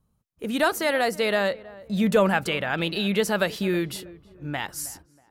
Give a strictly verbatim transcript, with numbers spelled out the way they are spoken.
If you don't standardize data, you don't have data. I mean, you just have a huge mess.